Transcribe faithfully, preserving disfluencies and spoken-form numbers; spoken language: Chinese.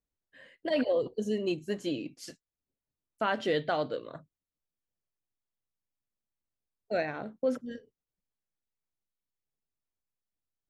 那有就是你自己知发觉到的吗？对啊，或是